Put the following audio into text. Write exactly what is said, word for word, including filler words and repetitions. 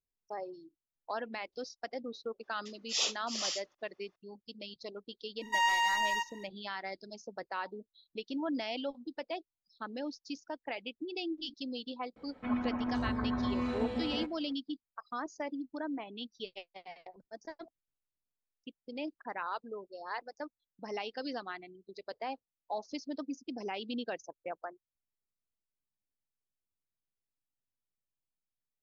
भाई। और मैं तो पता है दूसरों के काम में भी इतना मदद कर देती हूँ कि नहीं चलो ठीक है ये नया है इसे नहीं आ रहा है तो मैं इसे बता दूं। लेकिन वो नए लोग भी पता है हमें उस चीज का क्रेडिट नहीं देंगे कि मेरी हेल्प कृतिका मैम ने की है। वो तो यही बोलेंगे कि हाँ सर ये पूरा मैंने किया है। मतलब कितने खराब लोग हैं यार। मतलब भलाई का भी जमाना नहीं तुझे पता है। ऑफिस में तो किसी की भलाई भी नहीं कर सकते अपन।